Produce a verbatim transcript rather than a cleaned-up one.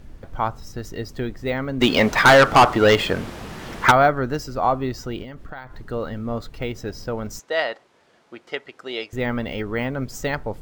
hypothesis is to examine the entire population. However, this is obviously impractical in most cases, so instead, we typically examine a random sample